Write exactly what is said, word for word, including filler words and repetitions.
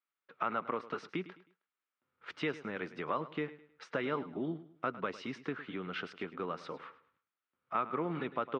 Она просто спит? В тесной раздевалке стоял гул от басистых юношеских голосов. Огромный поток